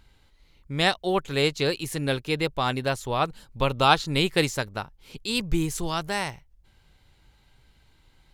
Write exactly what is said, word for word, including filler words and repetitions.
में होटलै च इस नलके दे पानी दा सोआद बर्दाश्त नेईं करी सकदा; एह् बेसोआदा ऐ।